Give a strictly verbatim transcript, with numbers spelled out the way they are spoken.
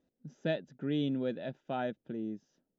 Set green with F five, please.